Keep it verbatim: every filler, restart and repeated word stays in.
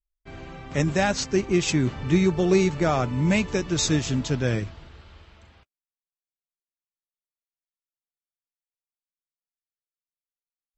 And that's the issue. Do you believe God? Make that decision today.